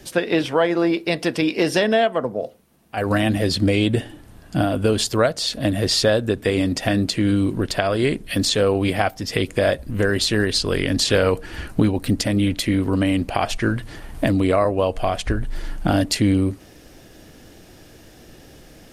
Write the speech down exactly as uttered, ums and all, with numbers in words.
The Israeli entity is inevitable. Iran has made uh, those threats and has said that they intend to retaliate. And so we have to take that very seriously. And so we will continue to remain postured, and we are well postured uh, to